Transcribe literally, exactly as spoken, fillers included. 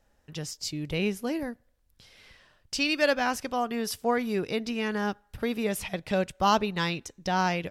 just two days later. Teeny bit of basketball news for you. Indiana previous head coach Bobby Knight died